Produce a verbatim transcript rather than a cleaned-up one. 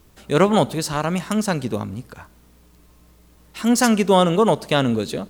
여러분, 어떻게 사람이 항상 기도합니까? 항상 기도하는 건 어떻게 하는 거죠?